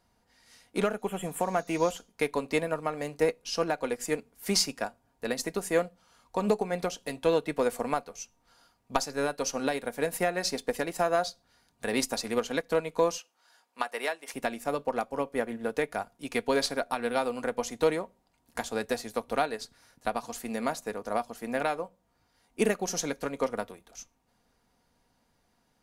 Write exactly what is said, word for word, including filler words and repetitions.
Y los recursos informativos que contiene normalmente son la colección física de la institución con documentos en todo tipo de formatos, bases de datos online referenciales y especializadas, revistas y libros electrónicos, material digitalizado por la propia biblioteca y que puede ser albergado en un repositorio, caso de tesis doctorales, trabajos fin de máster o trabajos fin de grado, y recursos electrónicos gratuitos.